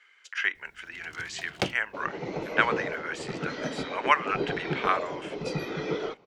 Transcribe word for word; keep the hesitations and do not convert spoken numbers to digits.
treatment for the University of Canberra. No other university's done this, and I wanted it to be part of